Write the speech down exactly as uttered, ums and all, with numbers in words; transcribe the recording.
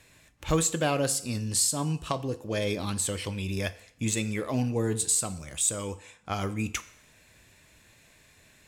Post about us in some public way on social media using your own words somewhere. So uh, retweet.